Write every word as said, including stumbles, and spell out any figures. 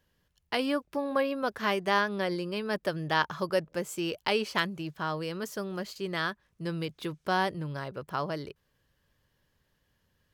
ꯑꯌꯨꯛ ꯄꯨꯡ ꯃꯔꯤ ꯃꯈꯥꯏꯗ ꯉꯜꯂꯤꯉꯩ ꯃꯇꯝꯗ ꯍꯧꯒꯠꯄꯁꯤ ꯑꯩ ꯁꯥꯟꯇꯤ ꯐꯥꯎꯏ ꯑꯃꯁꯨꯡ ꯃꯁꯤꯅ ꯅꯨꯃꯤꯠ ꯆꯨꯞꯄ ꯅꯨꯡꯉꯥꯏꯕ ꯐꯥꯎꯍꯜꯂꯤ꯫